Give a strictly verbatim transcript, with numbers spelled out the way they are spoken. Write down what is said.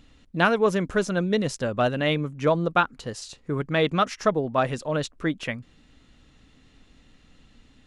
Now there was in prison a minister by the name of John the Baptist, who had made much trouble by his honest preaching.